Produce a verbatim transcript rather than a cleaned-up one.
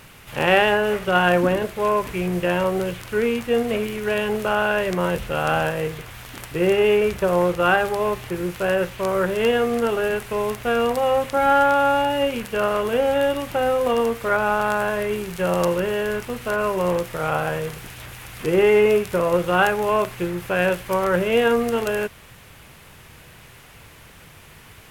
As I went walking down the street and he ran by my side, because I walked too fast for him, the little fellow cried, the little fellow cried, the little fellow cried. Because I walked too fast for him, the little